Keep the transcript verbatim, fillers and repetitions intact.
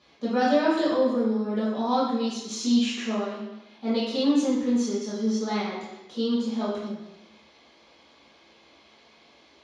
the brother of the overlord of all Greece, besieged Troy, and the kings and princes of his land came to help him.